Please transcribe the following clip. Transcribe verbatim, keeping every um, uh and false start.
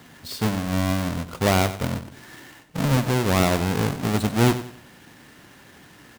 sing and clap and, and they go wild. It, it was a great